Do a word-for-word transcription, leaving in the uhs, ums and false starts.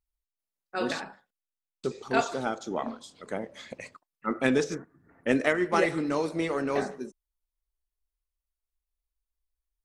Okay. We're supposed oh. to have two hours, okay? Um, and this is, and everybody yeah. who knows me or knows yeah. this